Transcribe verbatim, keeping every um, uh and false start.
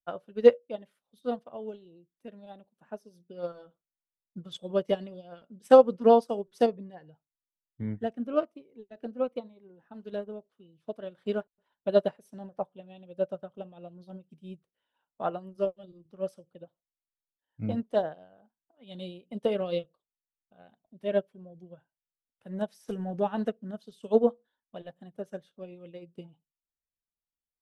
آه، في البدا يعني خصوصًا في أول ترم يعني كنت حاسس ب بصعوبات يعني بسبب الدراسة وبسبب النقلة، إمم. لكن دلوقتي لكن دلوقتي يعني الحمد لله دوّة في الفترة الأخيرة بدأت أحس إن أنا أتأقلم يعني، بدأت أتأقلم على النظام الجديد وعلى نظام الدراسة وكده. إمم. أنت يعني أنت إيه رأيك؟ آآ أنت إيه رأيك في الموضوع؟ كان نفس الموضوع عندك بنفس الصعوبة والّا كانت أسهل شوية والّا إيه الدنيا؟